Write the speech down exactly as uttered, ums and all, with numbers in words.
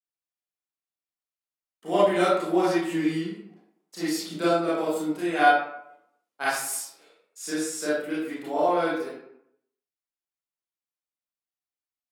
Trois pilotes, trois écuries, ce qui donne l'opportunité à, à six, sept, huit victoires. Là,